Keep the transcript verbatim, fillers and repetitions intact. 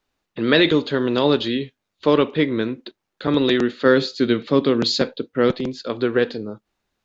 In medical terminology, photopigment commonly refers to the photoreceptor proteins of the retina.